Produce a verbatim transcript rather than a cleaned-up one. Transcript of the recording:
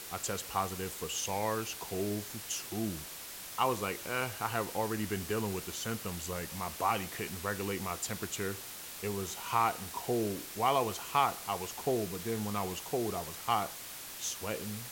I test positive for SARS CoV two. I was like, eh, I have already been dealing with the symptoms. Like, my body couldn't regulate my temperature. It was hot and cold. While I was hot, I was cold. But then when I was cold, I was hot, sweating,